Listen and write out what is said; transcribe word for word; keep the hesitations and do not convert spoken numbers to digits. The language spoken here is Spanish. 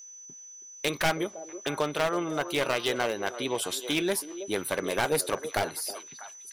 En cambio, encontraron una tierra llena de nativos hostiles y enfermedades tropicales.